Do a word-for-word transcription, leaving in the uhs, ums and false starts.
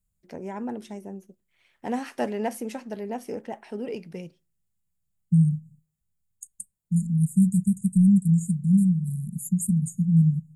طب يا عم انا مش عايزه انزل، انا هحضر لنفسي مش هحضر لنفسي، يقول لك لا حضور اجباري. مم. لا، بس انت كده كمان تناسب بين الاساس المشروع.